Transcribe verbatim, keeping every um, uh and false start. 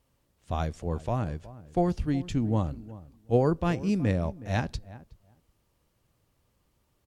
five four five, four three two one or by email at